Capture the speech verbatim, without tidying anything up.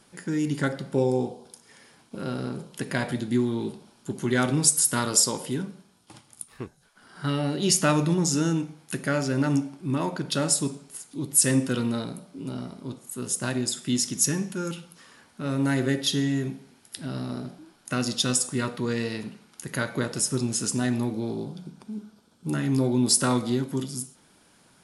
Или както по а, така е придобило популярност Стара София. А, и става дума за, така, за една малка част от, от центъра на, на от стария Софийски център, а, най-вече а, тази част, която е така, която е свързана с най-много най-много носталгия